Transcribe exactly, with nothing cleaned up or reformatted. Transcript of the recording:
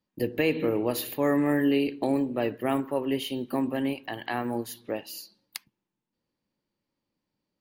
The paper was formerly owned by Brown Publishing Company and Amos Press.